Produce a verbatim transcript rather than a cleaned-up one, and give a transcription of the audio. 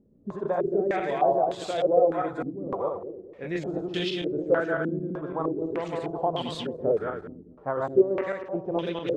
Just about and this position is with one of the strongest economies in October. Our economic